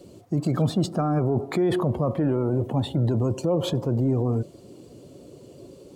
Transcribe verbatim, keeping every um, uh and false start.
et qui consiste à invoquer ce qu'on pourrait appeler le, le principe de Butler, c'est-à-dire euh,